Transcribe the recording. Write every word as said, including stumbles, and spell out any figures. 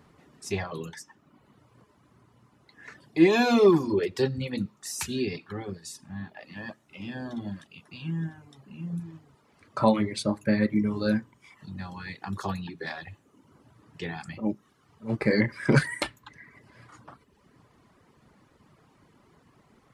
See how it looks. Ew! It doesn't even see it. Gross. Uh, ew, ew, ew. Calling yourself bad, you know that. You know what? I'm calling you bad. Get at me. Oh, okay.